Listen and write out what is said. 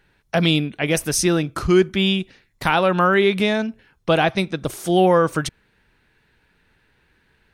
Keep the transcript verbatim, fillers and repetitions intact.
I mean, I guess the ceiling could be Kyler Murray again, but I think that the floor for